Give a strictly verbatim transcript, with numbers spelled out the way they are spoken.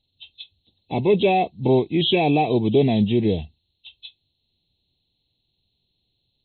Abuja bụ isi ala obodo Nigeria.